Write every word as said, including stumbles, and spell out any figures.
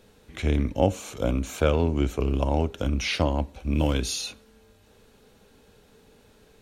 came off and fell with a loud and sharp noise.